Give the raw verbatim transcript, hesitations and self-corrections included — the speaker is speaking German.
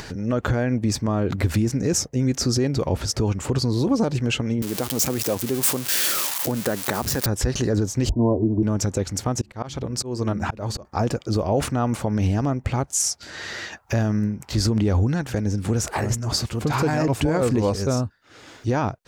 Neukölln, wie es mal gewesen ist, irgendwie zu sehen, so auf historischen Fotos und so. Sowas hatte ich mir schon irgendwie gedacht und das habe ich da auch wiedergefunden. Und da gab es ja tatsächlich, also jetzt nicht nur irgendwie neunzehnhundertsechsundzwanzig Karstadt und so, sondern halt auch so alte, so Aufnahmen vom Hermannplatz, ähm, die so um die Jahrhundertwende sind, wo das alles noch so total dörflich ist. Ja. Ja,